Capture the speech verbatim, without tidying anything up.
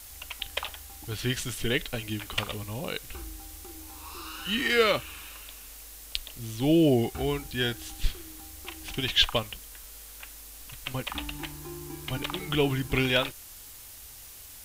Weswegen es direkt eingeben kann, aber nein. Yeah! So, und jetzt... Jetzt bin ich gespannt. Mein, meine unglaubliche Brillanz.